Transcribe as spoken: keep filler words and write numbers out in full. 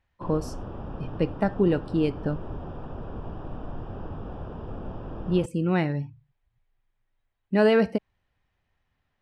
ojos, espectáculo quieto. diecinueve. No debes tener